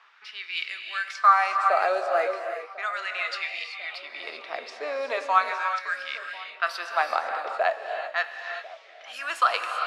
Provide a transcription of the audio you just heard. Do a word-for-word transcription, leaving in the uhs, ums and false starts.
T V, it works fine. So I was like, we don't really need a T V, new T V anytime soon, as long as it's working. That's just my mind. Is that, and he was like,